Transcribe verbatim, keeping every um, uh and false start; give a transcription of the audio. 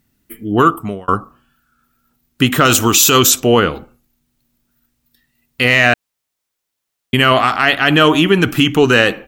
work more because we're so spoiled. And, you know, I, I know even the people that